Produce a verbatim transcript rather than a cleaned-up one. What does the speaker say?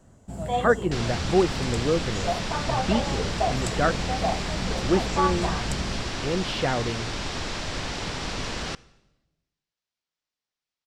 hearkening that voice from the wilderness, beacon in the darkness, whispering and shouting.